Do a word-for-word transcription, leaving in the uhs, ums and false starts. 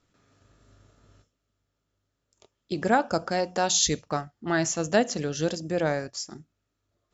игра какая то ошибка мои создатели уже разбираются